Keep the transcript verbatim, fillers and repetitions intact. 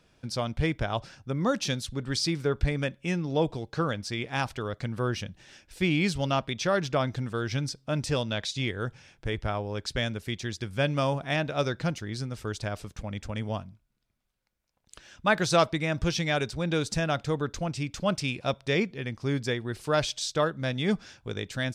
on PayPal, the merchants would receive their payment in local currency after a conversion. Fees will not be charged on conversions until next year. PayPal will expand the features to Venmo and other countries in the first half of twenty twenty-one. Microsoft began pushing out its Windows ten October twenty twenty update. It includes a refreshed start menu with a trans